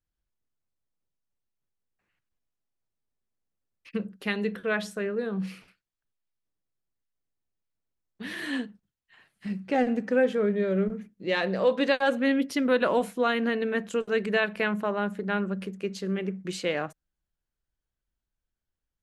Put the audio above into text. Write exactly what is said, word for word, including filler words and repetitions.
Kendi Crush sayılıyor mu? Kendi Crush oynuyorum. Yani o biraz benim için böyle offline, hani metroda giderken falan filan vakit geçirmelik bir şey aslında.